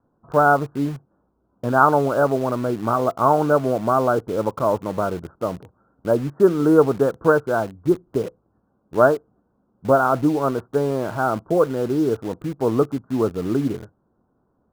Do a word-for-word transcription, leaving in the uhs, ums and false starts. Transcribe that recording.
privacy, and I don't ever want to make my I don't ever want my life to ever cause nobody to stumble. Now, you shouldn't live with that pressure. I get that, right? But I do understand how important that is when people look at you as a leader